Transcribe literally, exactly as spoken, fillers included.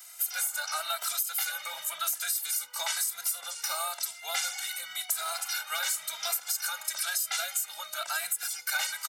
Ist der allergrößte Fanboy und wunderst dich, wieso komm ich mit so nem Part? Du wannabe Imitat, Ryzen, du machst mich krank, die gleichen Lines in Runde eins und keine